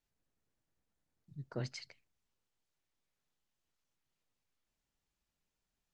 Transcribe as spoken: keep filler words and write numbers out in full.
Recórchale.